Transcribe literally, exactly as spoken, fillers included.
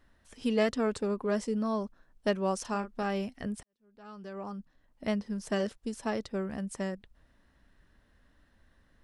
He led her to a grassy knoll that was hard by, and set her down thereon, and himself beside her, and said,